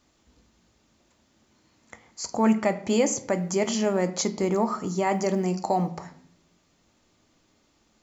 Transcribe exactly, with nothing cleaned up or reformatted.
сколько пес поддерживает четырехъядерный комп